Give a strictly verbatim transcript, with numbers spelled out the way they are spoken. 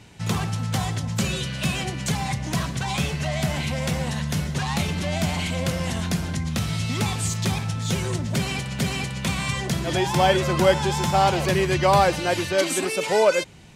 Now these ladies have worked just as hard as any of the guys, and they deserve a bit of support.